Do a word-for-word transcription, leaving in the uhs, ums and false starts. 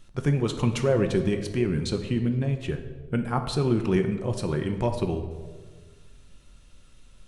The thing was contrary to the experience of human nature, and absolutely and utterly impossible.